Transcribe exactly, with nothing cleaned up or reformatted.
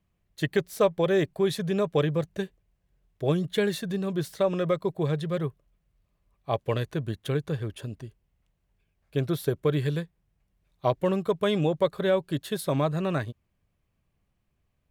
ଚିକିତ୍ସା ପରେ ଏକୋଇଶ ଦିନ ପରିବର୍ତ୍ତେ ପଇଁଚାଳିଶ ଦିନ ବିଶ୍ରାମ ନେବାକୁ କୁହାଯିବାରୁ ଆପଣ ଏତେ ବିଚଳିତ ହେଉଛନ୍ତି, କିନ୍ତୁ ସେପରି ହେଲେ, ଆପଣଙ୍କ ପାଇଁ ମୋ ପାଖରେ ଆଉ କିଛି ସମାଧାନ ନାହିଁ।